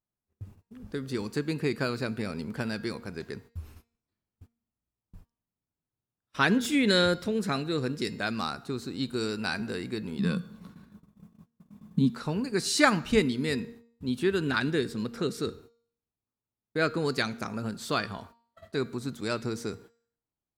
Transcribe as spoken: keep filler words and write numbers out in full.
对不起，我这边可以看到相片哦，你们看那边，我看这边。韩剧呢，通常就很简单嘛，就是一个男的，一个女的。你从那个相片里面，你觉得男的有什么特色？不要跟我讲长得很帅哈，这个不是主要特色。